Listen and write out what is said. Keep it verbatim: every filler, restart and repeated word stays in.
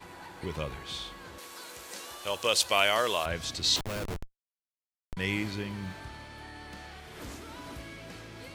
with others. Help us by our lives to spread amazing